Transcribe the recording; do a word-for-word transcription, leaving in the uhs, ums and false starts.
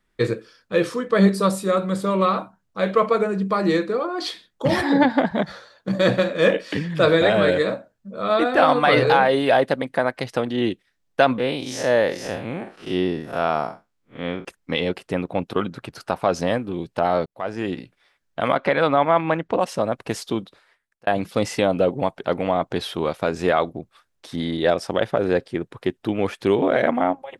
Beleza. Aí fui para a rede social do meu celular, aí propaganda de palheta. Eu acho, como? É? Tá vendo aí como é que É. é? Ah, Então, rapaz, mas é. aí, aí também cai na questão de também é, é, e, ah, é, meio que tendo controle do que tu tá fazendo, tá quase. É uma, querendo ou não, é uma manipulação, né? Porque se tu tá influenciando alguma, alguma pessoa a fazer algo que ela só vai fazer aquilo porque tu mostrou, é uma